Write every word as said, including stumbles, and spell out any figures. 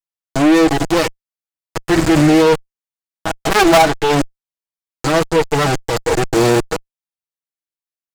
You will get a pretty good meal. A whole lot of things. And also some other stuff that we do.